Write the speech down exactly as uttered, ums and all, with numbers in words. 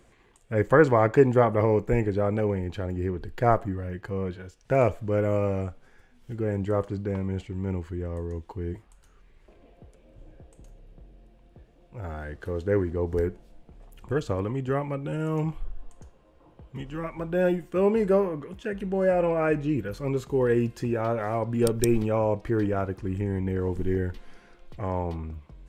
Hey, first of all, I couldn't drop the whole thing because y'all know we ain't trying to get hit with the copyright culture stuff. But uh, let me go ahead and drop this damn instrumental for y'all real quick. All right, coach, there we go. But first of all, let me drop my damn. Let me drop my damn. You feel me? Go go check your boy out on I G. That's underscore A T. I, I'll be updating y'all periodically here and there over there. Um,